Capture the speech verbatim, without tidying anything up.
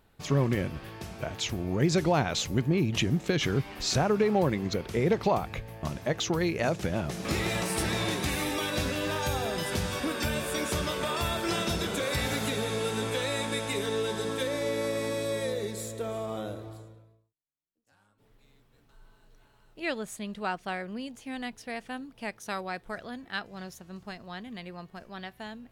thrown in. That's Raise a Glass with me, Jim Fisher, Saturday mornings at eight o'clock on X-Ray F M. You're listening to Wildflower and Weeds here on X-Ray F M, K X R Y Portland at one oh seven point one and ninety-one point one F M,